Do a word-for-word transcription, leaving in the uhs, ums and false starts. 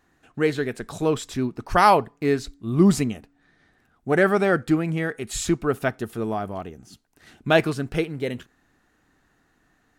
Razor gets it close to. The crowd is losing it. Whatever they're doing here, it's super effective for the live audience. Michaels and Peyton get into